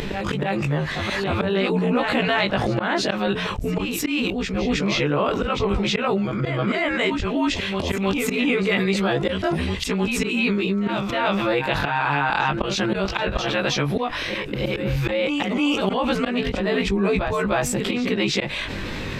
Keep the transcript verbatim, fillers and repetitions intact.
אבל הוא לא קנה את החומש, אבל הוא מוציא פירוש משלו, זה לא פירוש משלו, הוא מממן פירוש שמוציאים, כן, נשמע יותר טוב, שמוציאים עם מיטב ככה הפרשנויות על פרשת השבוע, ואני רוב הזמן מתפללת שהוא לא ייפול בעסקים כדי ש...